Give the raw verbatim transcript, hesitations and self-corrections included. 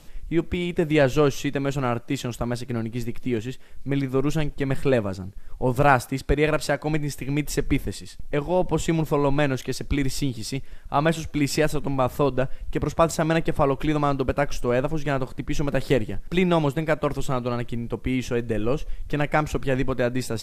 οι οποίοι είτε διαζώσεις είτε μέσω αναρτήσεων στα μέσα κοινωνικής δικτύωσης με λιδωρούσαν και με χλέβαζαν. Ο δράστης περιέγραψε ακόμη την στιγμή της επίθεσης. Εγώ, όπως ήμουν θολωμένος και σε πλήρη σύγχυση, αμέσως πλησίασα τον παθόντα και προσπάθησα με ένα κεφαλοκλείδωμα να τον πετάξω στο έδαφος για να τον χτυπήσω με τα χέρια. Πλην όμως δεν κατόρθωσα να τον ανακινητοποιήσω εντελώς και να κάμψω οποιαδήποτε αντίσταση